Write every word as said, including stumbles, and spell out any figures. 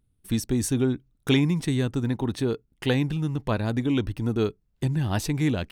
Office സ്പേസുകൾ cleaning ചെയ്യാത്തതിനെക്കുറിച്ച് ക്ലയന്റിൽ നിന്ന് പരാതികൾ ലഭിക്കുന്നത് എന്നെ ആശങ്കയിലാക്കി.